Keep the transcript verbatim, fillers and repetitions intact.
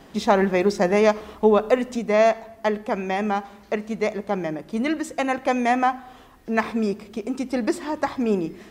انتشار الفيروس هذايا هو ارتداء الكمامه. ارتداء الكمامه كي نلبس انا الكمامه نحميك، كي انت تلبسها تحميني.